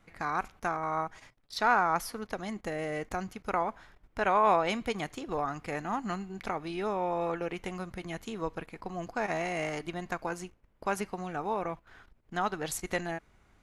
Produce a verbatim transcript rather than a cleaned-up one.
carta, c'ha assolutamente tanti pro, però è impegnativo anche, no? Non trovi? Io lo ritengo impegnativo perché comunque è- diventa quasi, quasi come un lavoro, no? Doversi tenere.